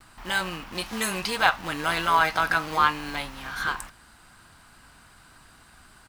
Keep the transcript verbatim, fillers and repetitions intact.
เริ่มนิดนึงที่แบบเหมือนลอยๆตอนกลางวันอะไรอย่างเงี้ยค่ะ